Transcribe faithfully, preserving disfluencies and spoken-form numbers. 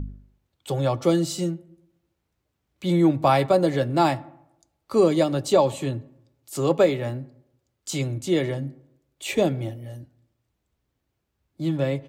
总要专心，并用百般的忍耐、各样的教训责备人、警戒人、劝勉人。因为